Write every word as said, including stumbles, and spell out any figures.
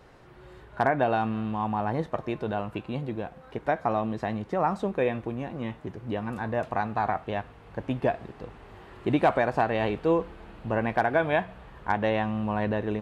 Karena dalam muamalahnya seperti itu, dalam fikihnya juga kita kalau misalnya nyicil langsung ke yang punyanya gitu, jangan ada perantara pihak ketiga gitu. Jadi K P R syariah itu beraneka ragam ya, ada yang mulai dari